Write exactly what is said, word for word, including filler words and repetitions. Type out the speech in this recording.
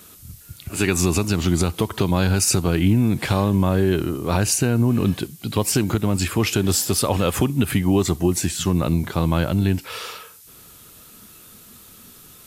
Das ist ja ganz interessant, Sie haben schon gesagt, Doktor May heißt er bei Ihnen, Karl May heißt er nun und trotzdem könnte man sich vorstellen, dass das auch eine erfundene Figur ist, obwohl es sich schon an Karl May anlehnt.